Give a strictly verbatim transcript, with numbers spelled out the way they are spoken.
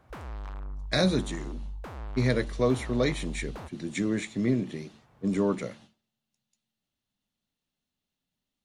As a Jew, he had a close relationship to the Jewish community in Georgia.